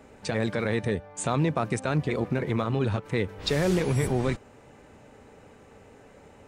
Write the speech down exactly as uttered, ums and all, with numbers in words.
चहल कर रहे थे। सामने पाकिस्तान के ओपनर इमामुल हक थे। चहल ने उन्हें ओवर